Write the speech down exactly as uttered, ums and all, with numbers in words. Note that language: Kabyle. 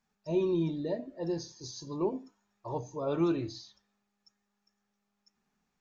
Ayen yellan ad as-tesseḍlu ɣef uεrur-is.